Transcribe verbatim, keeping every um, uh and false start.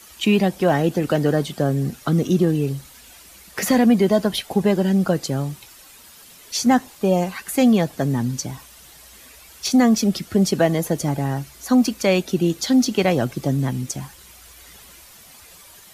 주일학교 아이들과 놀아주던 어느 일요일, 그 사람이 느닷없이 고백을 한 거죠. 신학대 학생이었던 남자. 신앙심 깊은 집안에서 자라 성직자의 길이 천직이라 여기던 남자.